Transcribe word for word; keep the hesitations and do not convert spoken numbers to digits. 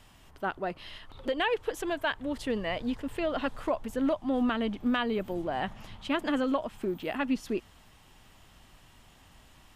that way. But now you've put some of that water in there, you can feel that her crop is a lot more malleable there. She hasn't had a lot of food yet, have you, sweet?